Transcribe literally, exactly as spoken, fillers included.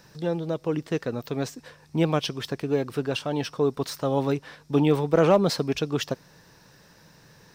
ze względu na politykę. Natomiast nie ma czegoś takiego jak wygaszanie szkoły podstawowej, bo nie wyobrażamy sobie czegoś takiego